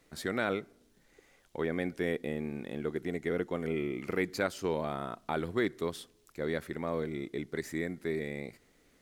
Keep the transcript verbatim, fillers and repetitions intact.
nacional, obviamente en, en lo que tiene que ver con el rechazo a, a los vetos que había firmado el, el presidente